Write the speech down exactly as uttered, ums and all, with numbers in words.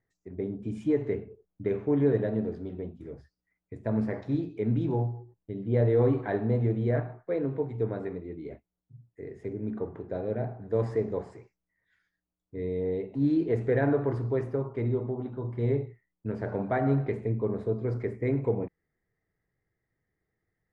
el veintisiete de julio del año dos mil veintidós. Estamos aquí en vivo el día de hoy al mediodía, bueno, un poquito más de mediodía, eh, según mi computadora, doce doce. Eh, y esperando, por supuesto, querido público, que nos acompañen, que estén con nosotros, que estén como